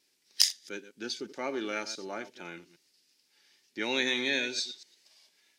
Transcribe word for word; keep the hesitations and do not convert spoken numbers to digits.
But this would probably last a lifetime. The only thing is,